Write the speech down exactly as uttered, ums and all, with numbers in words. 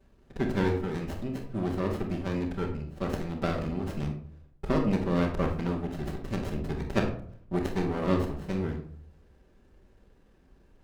Secretary, for instance, who was also behind the curtain fussing about and listening, called Nikolai Parfenovich's attention to the cup, which they were also fingering.